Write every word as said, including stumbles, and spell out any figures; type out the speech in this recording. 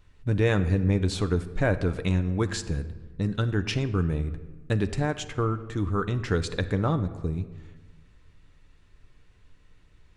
Madame had made a sort of pet of Anne Wickstead, an under-chambermaid, and attached her to her interest economically,